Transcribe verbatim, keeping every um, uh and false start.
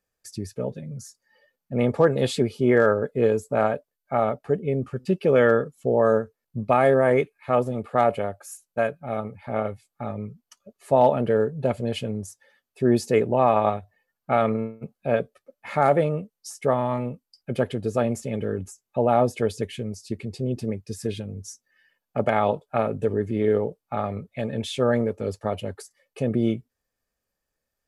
mixed-use buildings. And the important issue here is that uh, in particular for by-right housing projects that um, have um, fall under definitions through state law, um, uh, having strong objective design standards allows jurisdictions to continue to make decisions about uh, the review um, and ensuring that those projects can be